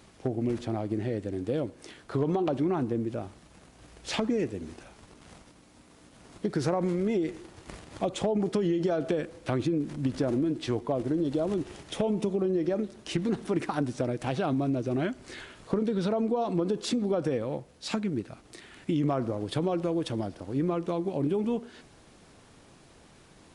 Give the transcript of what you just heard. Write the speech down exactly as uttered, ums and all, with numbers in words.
복음을 전하긴 해야 되는데요. 그것만 가지고는 안 됩니다. 사귀어야 됩니다. 그 사람이 아, 처음부터 얘기할 때 당신 믿지 않으면 지옥 가 그런 얘기하면 처음부터 그런 얘기하면 기분 나쁘니까 안 듣잖아요. 다시 안 만나잖아요. 그런데 그 사람과 먼저 친구가 돼요. 사귀입니다. 이 말도 하고 저 말도 하고 저 말도 하고 이 말도 하고 어느 정도